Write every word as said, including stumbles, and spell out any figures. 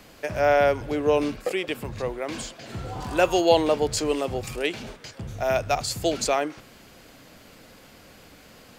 Um, we run three different programs, level one, level two and level three. Uh, that's full time.